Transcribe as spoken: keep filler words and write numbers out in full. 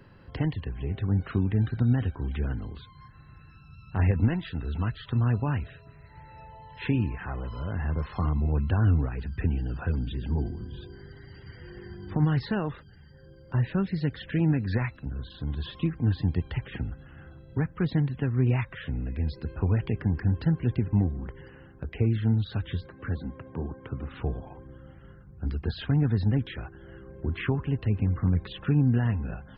tentatively to intrude into the medical journals. I had mentioned as much to my wife. She, however, had a far more downright opinion of Holmes's moves. For myself, I felt his extreme exactness and astuteness in detection represented a reaction against the poetic and contemplative mood occasions such as the present brought to the fore, and that the swing of his nature would shortly take him from extreme languor